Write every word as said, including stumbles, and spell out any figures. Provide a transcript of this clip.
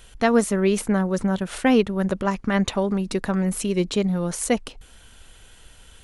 That was the reason I was not afraid when the black man told me to come and see the Jinn who was sick.